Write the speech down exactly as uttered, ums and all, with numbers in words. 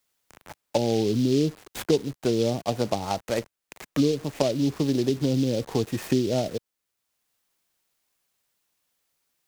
og møde skumle steder, og så bare drikke blod for folk uforvilligt, ikke noget med at kortisere